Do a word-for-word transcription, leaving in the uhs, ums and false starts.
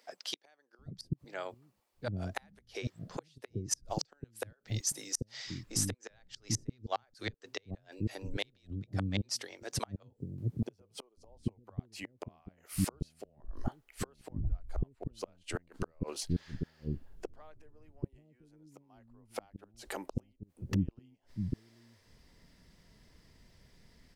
keep having groups, you know, uh, advocate, push these alternative therapies, these these things that actually save lives. We have the data, and, and maybe it'll become mainstream. That's my hope. This episode is also brought to you by First Form, firstform.com forward slash Drinking Bros. The product they really want you using is the Micro Factor. It's a complete daily